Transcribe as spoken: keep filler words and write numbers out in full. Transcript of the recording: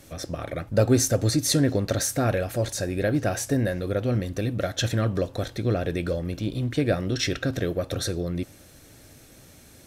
la sbarra. Da questa posizione contrastare la forza di gravità stendendo gradualmente le braccia fino al blocco articolare dei gomiti, impiegando circa tre o quattro secondi.